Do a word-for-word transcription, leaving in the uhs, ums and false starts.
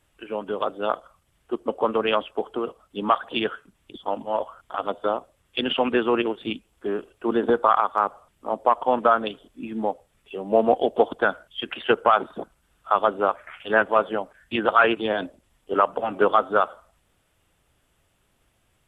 gens de Gaza. Toutes nos condoléances pour tous les martyrs qui sont morts à Gaza. Et nous sommes désolés aussi que tous les États arabes n'ont pas condamné vivement et au moment opportun ce qui se passe à Gaza et l'invasion israélienne de la bande de Gaza.